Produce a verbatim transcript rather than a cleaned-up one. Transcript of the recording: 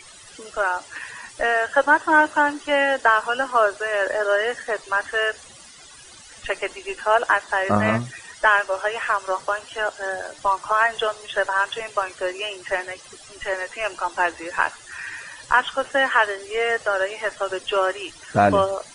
میکنم. خدمت هستم که در حال حاضر ارائه خدمت چک دیجیتال از طریق درگاه‌های همراه بانک بانک‌ها انجام میشه و همچنین بانکداری اینترنتی اینترنتی امکان پذیر هست. اشخاص حقیقی دارای حساب جاری بله. با